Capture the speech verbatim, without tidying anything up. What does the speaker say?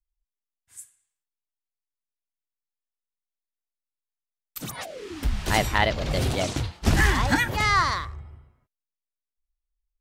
I've had it with this shit.